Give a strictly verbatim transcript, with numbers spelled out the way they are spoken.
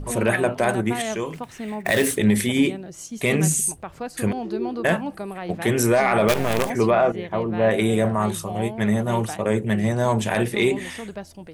في الرحلة on on بتاعته n'a دي في pas الشغل forcément besoin عرف إن d'enfants في viennent systématiquement. كنز Parfois, في souvent, on demande aux parents, comme Raivan, والكنز ده qui على بال ما يروح له بقى apparemment, بيحاول بقى Raivan, إيه يجمع Raivan, الخرايط من هنا والخرايط من هنا ومش عارف Raivan, إيه. bien sûr, de pas se tromper.